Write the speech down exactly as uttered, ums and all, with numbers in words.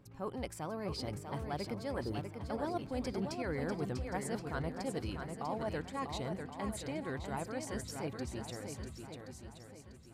Potent acceleration, acceleration athletic agility, athletic agility, a well-appointed interior with impressive connectivity, all-weather traction, and standard driver assist safety features.